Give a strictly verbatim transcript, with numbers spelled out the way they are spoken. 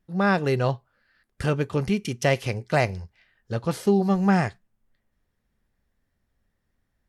มากเลยเนาะเธอเป็นคนที่จิตใจแข็งแกร่งแล้วก็สู้มาก